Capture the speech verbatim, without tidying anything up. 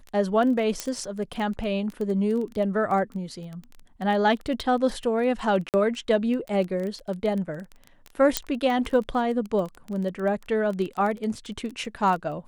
as one basis of the campaign for the new Denver Art Museum, and I like to tell the story of how George W. Eggers of Denver first began to apply the book when the director of the Art Institute Chicago,